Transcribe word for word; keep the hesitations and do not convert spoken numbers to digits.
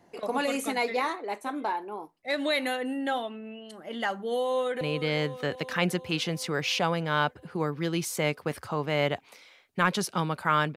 ¿Cómo le dicen allá? La chamba, no. Eh, bueno, no, el labor. The, the kinds of patients who are showing up, who are really sick with COVID, not just Omicron.